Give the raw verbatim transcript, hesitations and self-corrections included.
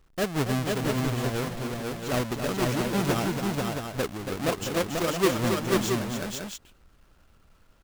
everything shall be done as you desire, but you will not stop